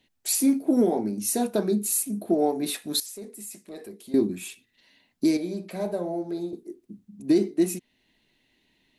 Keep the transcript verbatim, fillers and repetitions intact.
Cinco homens, certamente cinco homens com cento e cinquenta quilos. E aí cada homem de-